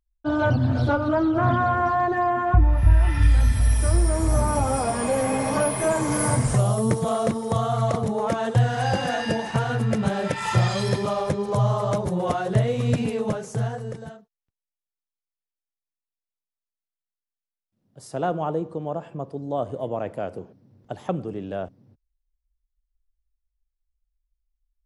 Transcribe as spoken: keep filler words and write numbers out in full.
আসসালামু আলাইকুম ওয়া রাহমাতুল্লাহি ওয়া বারাকাতুহু। আলহামদুলিল্লাহ,